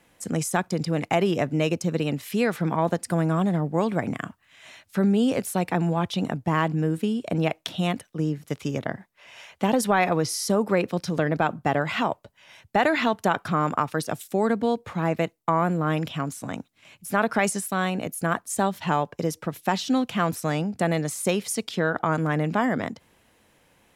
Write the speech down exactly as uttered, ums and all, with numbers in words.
Instantly sucked into an eddy of negativity and fear from all that's going on in our world right now. For me, it's like I'm watching a bad movie and yet can't leave the theater. That is why I was so grateful to learn about BetterHelp. BetterHelp dot com offers affordable, private, online counseling. It's not a crisis line. It's not self-help. It is professional counseling done in a safe, secure online environment.